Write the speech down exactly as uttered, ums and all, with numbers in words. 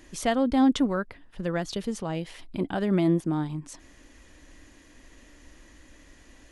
He settled down to work for the rest of his life in other men's mines.